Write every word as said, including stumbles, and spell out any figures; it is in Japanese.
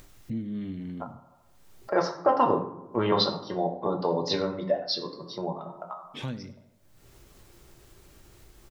うん。だからそこが多分運用者の肝、うんと自分みたいな仕事の肝なのかなと思いますね。はい。